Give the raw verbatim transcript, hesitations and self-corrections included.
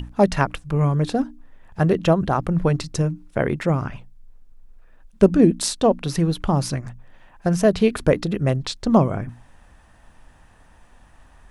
I tapped the barometer, and it jumped up and pointed to very dry. The boots stopped as he was passing, and said he expected it meant tomorrow.